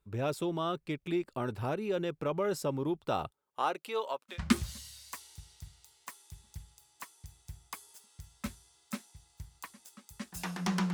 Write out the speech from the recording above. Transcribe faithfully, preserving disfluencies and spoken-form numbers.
અભ્યાસોમાં કેટલીક અણધારી અને પ્રબળ સમરુપતા આર્કિયોપ્ટેરિક્સ